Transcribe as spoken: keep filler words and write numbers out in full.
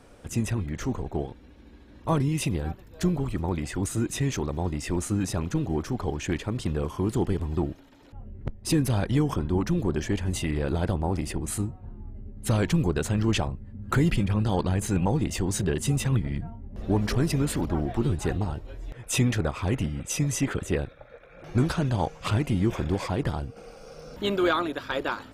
金枪鱼出口国。二零一七年，中国与毛里求斯签署了毛里求斯向中国出口水产品的合作备忘录。现在也有很多中国的水产企业来到毛里求斯，在中国的餐桌上可以品尝到来自毛里求斯的金枪鱼。我们船行的速度不断减慢，清澈的海底清晰可见，能看到海底有很多海胆。印度洋里的海胆